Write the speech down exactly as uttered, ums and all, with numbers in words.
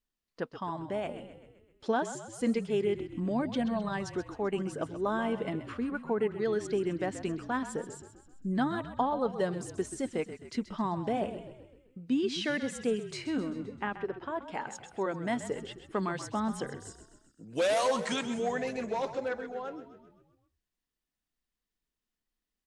to Palm Bay, plus syndicated more generalized recordings of live and pre-recorded real estate investing classes, not all of them specific to Palm Bay. Be sure to stay tuned after the podcast for a message from our sponsors. Well, good morning and welcome, everyone.